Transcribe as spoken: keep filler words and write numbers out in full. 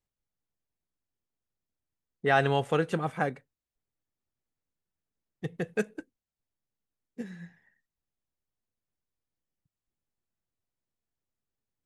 يعني ما وفرتش معاه في حاجه.